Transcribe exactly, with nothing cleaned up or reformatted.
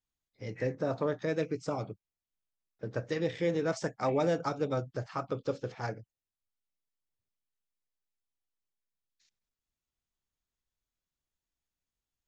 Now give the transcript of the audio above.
انت انت طبيعة خيالك بتساعده. انت بتعمل خير لنفسك اولا قبل ما تتحبب طفل في حاجه.